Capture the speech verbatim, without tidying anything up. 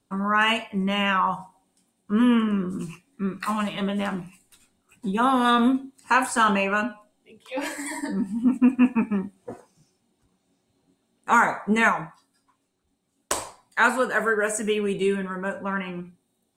right now. Mmm. Mm, I want an M and M. Yum. Have some, Ava. Thank you. All right. Now, as with every recipe we do in remote learning,